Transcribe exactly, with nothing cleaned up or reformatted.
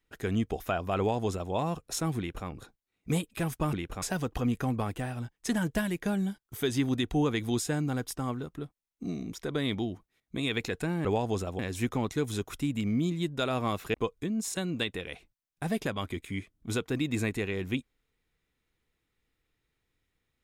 reconnu pour faire valoir vos avoirs sans vous les prendre. Mais quand vous pensez à votre premier compte bancaire, tu sais, dans le temps à l'école, là, vous faisiez vos dépôts avec vos scènes dans la petite enveloppe. Là. Hum, c'était bien beau. Mais avec le temps, valoir vos avoirs, ce vieux compte-là vous a coûté des milliers de dollars en frais, pas une scène d'intérêt. Avec la Banque Q, vous obtenez des intérêts élevés